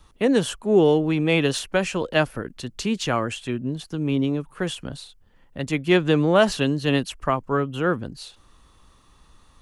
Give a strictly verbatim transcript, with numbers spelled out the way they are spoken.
In the school, we made a special effort to teach our students the meaning of Christmas and to give them lessons in its proper observance.